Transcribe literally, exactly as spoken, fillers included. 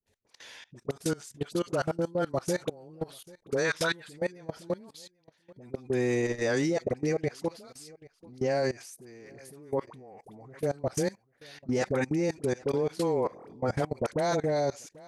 Entonces yo estuve trabajando en un almacén como unos tres años y medio más o menos, en donde había aprendido varias cosas. Ya este, estuve igual como, como jefe de almacén y aprendí entre todo eso manejar montacargas,